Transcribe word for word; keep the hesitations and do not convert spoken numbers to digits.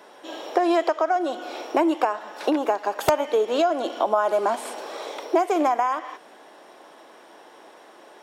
というところに何か意味が隠されているように思われます。なぜなら